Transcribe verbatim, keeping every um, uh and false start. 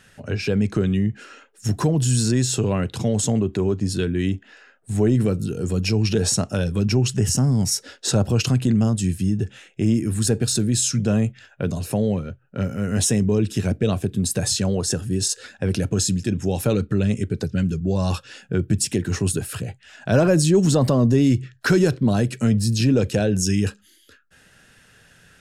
jamais connu. Vous conduisez sur un tronçon d'autoroute isolé. Vous voyez que votre, votre, jauge d'essence, euh, votre jauge d'essence se rapproche tranquillement du vide et vous apercevez soudain, euh, dans le fond, euh, un, un symbole qui rappelle en fait une station au service avec la possibilité de pouvoir faire le plein et peut-être même de boire euh, petit quelque chose de frais. À la radio, vous entendez Coyote Mike, un D J local, dire